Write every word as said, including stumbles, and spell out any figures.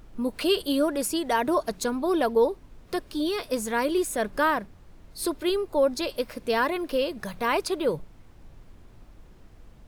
मूंखे इहो ॾिसी ॾाढो अचंभो लॻो त कीअं इज़राइली सरकार सुप्रीम कोर्ट जे इख़्तियारनि खे घटाए छॾियो।